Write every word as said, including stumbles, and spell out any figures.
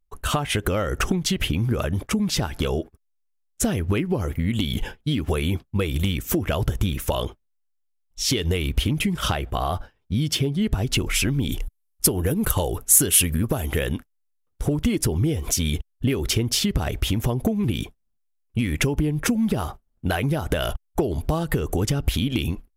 喀什噶尔冲积平原中下游，在维吾尔语里意为美丽富饶的地方。县内平均海拔一千一百九十米，总人口四十余万人，土地总面积六千七百平方公里，与周边中亚、南亚的共八个国家毗邻，